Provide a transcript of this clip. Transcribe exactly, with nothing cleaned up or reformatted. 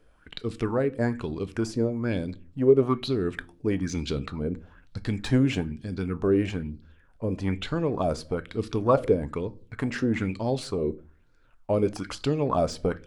of the right ankle of this young man, you would have observed, ladies and gentlemen, a contusion and an abrasion. On the internal aspect of the left ankle, a contrusion also. On its external aspect,